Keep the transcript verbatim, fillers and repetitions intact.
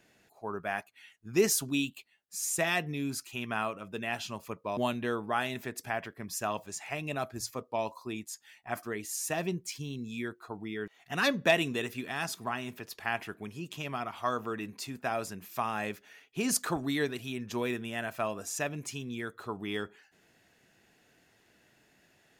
quarterback. This week, sad news came out of the National Football wonder. Ryan Fitzpatrick himself is hanging up his football cleats after a seventeen-year career. And I'm betting that if you ask Ryan Fitzpatrick when he came out of Harvard in two thousand five, his career that he enjoyed in the N F L, the seventeen-year career,